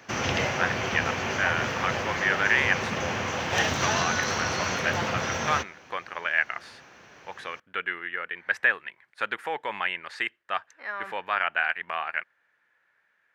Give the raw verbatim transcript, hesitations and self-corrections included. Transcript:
märken att äh, har kommit överens om lagen på ett sånt sätt att du kan kontrolleras också då du gör din beställning. Så att du får komma in och sitta, ja. Du får vara där i baren.